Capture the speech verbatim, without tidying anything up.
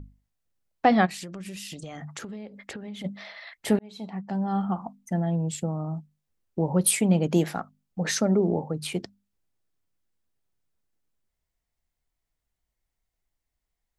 半小时不是时间，除非除非是，除非是他刚刚好，相当于说我会去那个地方，我顺路我会去的。